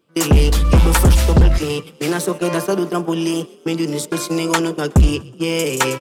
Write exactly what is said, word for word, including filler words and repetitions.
Delay, ik ben first op het knie. Ben als ook dat ze doet trampoline. Met die discussie, ik ga nooit naar knie. Yeah, yeah.